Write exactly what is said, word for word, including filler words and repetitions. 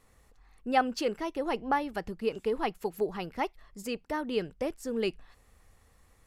Nhằm triển khai kế hoạch bay và thực hiện kế hoạch phục vụ hành khách dịp cao điểm Tết Dương lịch,